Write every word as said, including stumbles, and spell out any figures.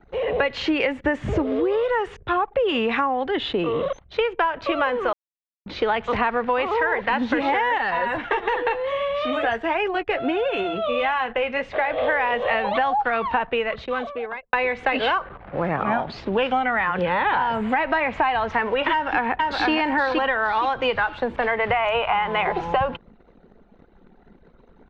But she is the sweetest puppy. How old is she? She's about two months old. She likes to have her voice heard, that's for yes. sure. She says, hey, look at me. Yeah, they described her as a Velcro puppy, that she wants to be right by your side. Oh, well, well she's wiggling around. Yeah. Um, right by your side all the time. We have, a, have she a, and her she, litter are all at the adoption center today, and they are so cute.